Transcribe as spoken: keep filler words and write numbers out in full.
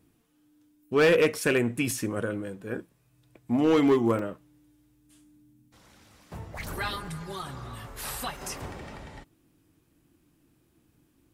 Fue excelentísima realmente, ¿eh? Muy, muy buena. Round one, fight.